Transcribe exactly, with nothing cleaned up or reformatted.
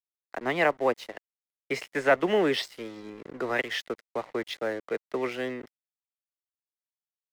оно не рабочее. Если ты задумываешься и говоришь что-то плохое человеку, это уже